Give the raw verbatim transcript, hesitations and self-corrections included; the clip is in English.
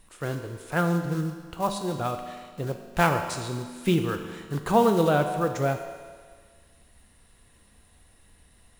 friend and found him tossing about in a paroxysm of fever and calling aloud for a draught.